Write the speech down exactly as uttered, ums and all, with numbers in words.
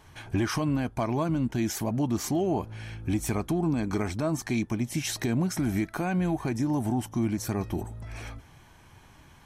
Лишенная парламента и свободы слова, литературная, гражданская и политическая мысль веками уходила в русскую литературу.